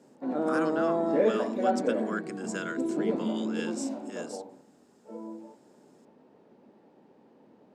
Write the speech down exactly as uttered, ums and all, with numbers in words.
I don't know. Well, what's been working is that our three ball is is